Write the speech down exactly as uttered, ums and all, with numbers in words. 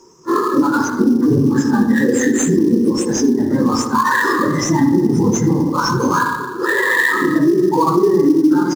Lakastin ilmasta syksyn tuosta siitä pelosta, että sääntely voisi loukkaantua. Mutta viikkoa myöhemmin kaksi